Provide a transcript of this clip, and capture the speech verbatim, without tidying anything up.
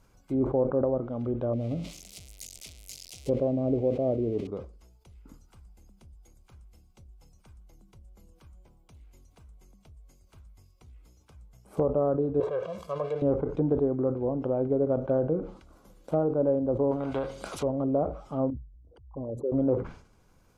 ഈ ഫോട്ടോയുടെ work complete ആവുന്നതാണ്. ഫോട്ടോ നാല് ഫോട്ടോ ആഡ് ചെയ്ത് കൊടുക്കുക. ഫോട്ടോ ആഡ് ചെയ്ത ശേഷം നമുക്ക് ഇനി എഫക്റ്റിൻ്റെ ടേബിളിലോട്ട് പോകാം. ഡ്രാഗ് ചെയ്ത് കറക്റ്റായിട്ട് താഴത്തെ ലൈനിൻ്റെ സോങ്ങിൻ്റെ സോങ്ങല്ല ആ സോങ്ങിൻ്റെ